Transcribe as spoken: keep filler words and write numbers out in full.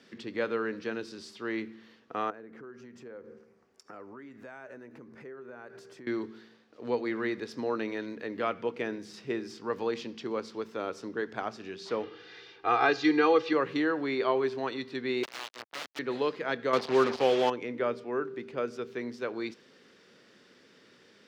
together in Genesis three. Uh, I'd encourage you to uh, read that and then compare that to what we read this morning. And, and God bookends his revelation to us with uh, some great passages. So uh, as you know, if you are here, we always want you to be to look at God's Word and follow along in God's Word, because the things that we